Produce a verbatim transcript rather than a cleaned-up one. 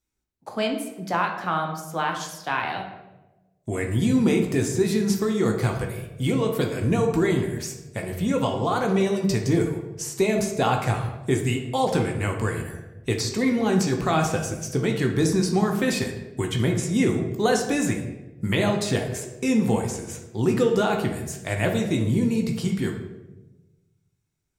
Quince.com slash style. When you make decisions for your company, you look for the no-brainers. And if you have a lot of mailing to do, Stamps dot com is the ultimate no-brainer. It streamlines your processes to make your business more efficient, which makes you less busy. Mail checks, invoices, legal documents, and everything you need to keep your